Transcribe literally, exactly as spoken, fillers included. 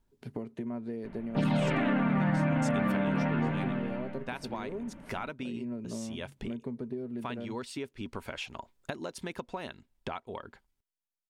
por temas de, de That's why it's gotta be no, no, the C F P. No Find your C F P professional at lets make a plan dot org.